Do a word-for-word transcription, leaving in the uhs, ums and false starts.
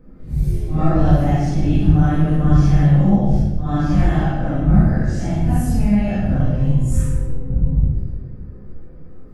Marlowe has to be combined with Montana Gold, Montana acrylic markers, and customary acrylic paints.